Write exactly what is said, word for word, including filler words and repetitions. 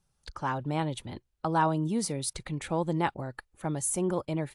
cloud management, allowing users to control the network from a single interface.